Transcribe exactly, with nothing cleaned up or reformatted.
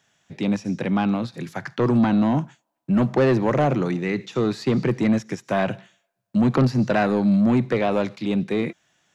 que tienes entre manos, el factor humano, no puedes borrarlo y de hecho siempre tienes que estar muy concentrado, muy pegado al cliente.